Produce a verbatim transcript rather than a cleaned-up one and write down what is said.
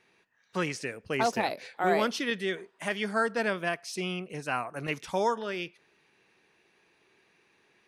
Please do. Please okay. do. All we right. want you to do, have you heard that a vaccine is out? And they've totally